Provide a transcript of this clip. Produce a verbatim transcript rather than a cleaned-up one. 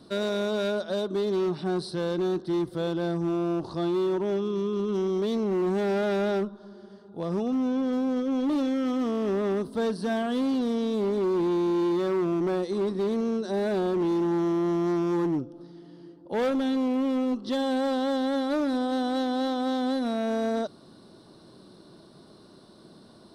جاء بالحسنة فله خير منها وهم من فزع يومئذ آمنون ومن جاء